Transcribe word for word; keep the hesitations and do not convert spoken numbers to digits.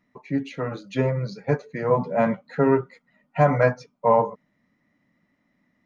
features James Hetfield and Kirk Hammett of